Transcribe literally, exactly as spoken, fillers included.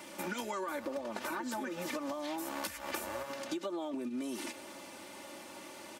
know where I belong. I know where you belong. You belong with me.